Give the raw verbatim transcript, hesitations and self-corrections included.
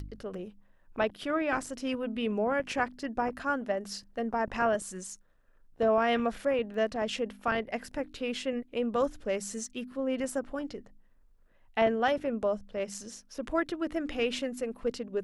left Italy, my curiosity would be more attracted by convents than by palaces, though I am afraid that I should find expectation in both places equally disappointed, and life in both places supported with impatience and quitted with